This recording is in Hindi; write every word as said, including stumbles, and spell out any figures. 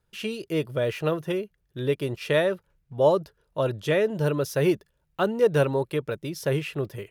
ऋषि एक वैष्णव थे, लेकिन शैव, बौद्ध और जैन धर्म सहित अन्य धर्मों के प्रति सहिष्णु थे।